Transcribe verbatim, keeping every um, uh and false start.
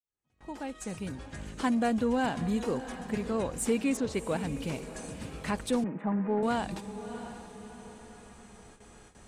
포괄적인 한반도와 미국 그리고 세계 소식과 함께 각종 정보와